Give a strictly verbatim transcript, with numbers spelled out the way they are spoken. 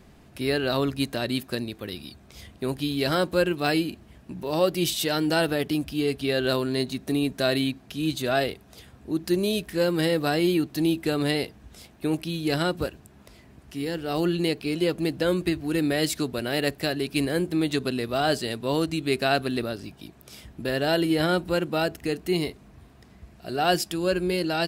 KL Rahul की तारीफ़ करनी पड़ेगी, क्योंकि यहाँ पर भाई बहुत ही शानदार बैटिंग की है केएल राहुल ने। जितनी तारीफ़ की जाए उतनी कम है भाई, उतनी कम है, क्योंकि यहाँ पर केएल राहुल ने अकेले अपने दम पे पूरे मैच को बनाए रखा, लेकिन अंत में जो बल्लेबाज हैं बहुत ही बेकार बल्लेबाजी की। बहरहाल यहाँ पर बात करते हैं लास्ट ओवर में, लास्ट